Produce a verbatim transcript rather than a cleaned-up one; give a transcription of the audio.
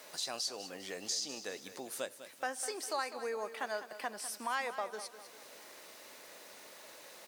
像是我们人性的一部分。But it seems like we will kind of kind of smile about this.